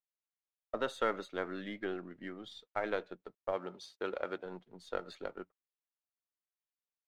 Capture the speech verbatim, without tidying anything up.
Other service-level legal reviews highlighted the problems still evident in service-level.